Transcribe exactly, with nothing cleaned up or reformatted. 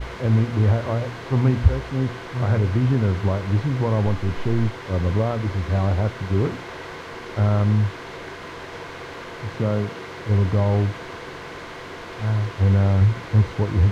And we, we had, I, for me personally, I had a vision of like, this is what I want to achieve, blah, blah, blah, this is how I have to do it. Um, so, there were goals, uh, and uh, that's what you have